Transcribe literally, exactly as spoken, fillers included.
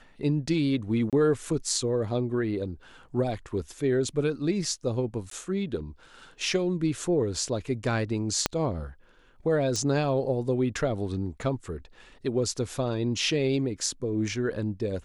Indeed, we were footsore hungry and racked with fears, but at least the hope of freedom shone before us like a guiding star. Whereas now, although we traveled in comfort, it was to find shame, exposure, and death